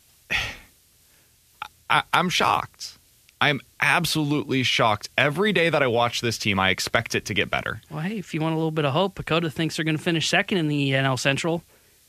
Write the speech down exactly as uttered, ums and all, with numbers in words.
I, I'm shocked. I'm absolutely shocked. Every day that I watch this team, I expect it to get better. Well, hey, if you want a little bit of hope, Pacoda thinks they're going to finish second in the N L Central.